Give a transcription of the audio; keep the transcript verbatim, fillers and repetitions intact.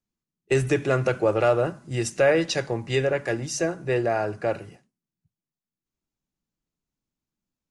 Es de planta cuadrada y está hecha con piedra caliza de La Alcarria.